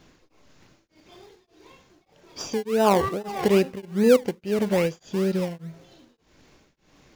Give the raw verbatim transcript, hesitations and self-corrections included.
сериал острые предметы первая серия